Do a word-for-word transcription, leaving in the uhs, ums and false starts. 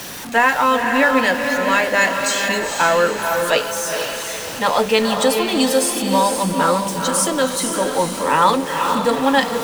That on, we are going to apply that to our face. Now again, you just want to use a small amount, just enough to go around. You don't want to